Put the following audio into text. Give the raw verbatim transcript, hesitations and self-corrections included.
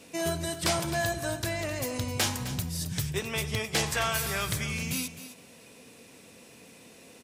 Feel the drum and the bass, it make you get on your feet.